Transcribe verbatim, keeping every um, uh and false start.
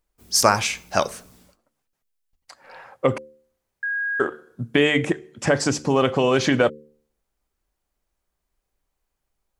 slash health. Okay. Big Texas political issue that